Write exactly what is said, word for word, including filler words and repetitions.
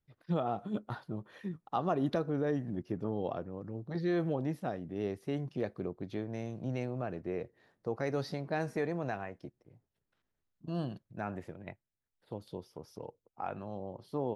まあ、あの、あんまり言いたくないんだけど、あの、ろくじゅうもうにさいで、せんきゅうひゃくろくじゅうねん、にねん生まれで、東海道新幹線よりも長生きっていう、うん、なんですよね。そうそうそうそう。あの、そ